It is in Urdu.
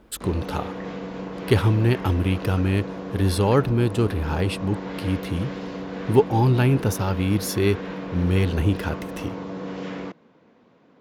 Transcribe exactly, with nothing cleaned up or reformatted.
کن تھا کہ ہم نے امریکہ میں ریزورٹ میں جو رہائش بک کی تھی وہ آن لائن تصاویر سے میل نہیں کھاتی تھی۔